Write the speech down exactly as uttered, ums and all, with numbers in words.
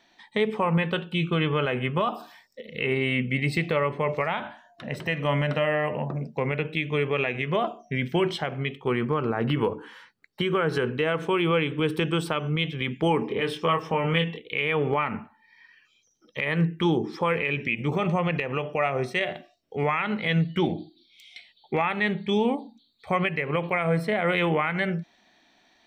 সেই ফৰ্মেটত কি কৰিব লাগিব এই বিডিসি তৰফৰ পৰা স্টেট গভৰ্নমেন্টৰ কমিটিত কি কৰিব লাগিব ৰিপৰ্ট সাবমিট কৰিব লাগিব কি কৰিছে therefore you are requested to submit report as per format A one and two for L P দুখন ফৰ্মেট ডেভেলপ কৰা হৈছে one and two one and two format develop কৰা হৈছে আৰু এই one and